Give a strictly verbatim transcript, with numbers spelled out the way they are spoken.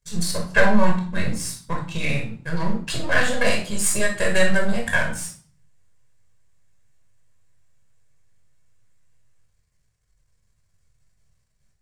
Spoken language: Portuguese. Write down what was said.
A gente sofreu muito com isso, porque eu nunca imaginei que isso ia ter dentro da minha casa.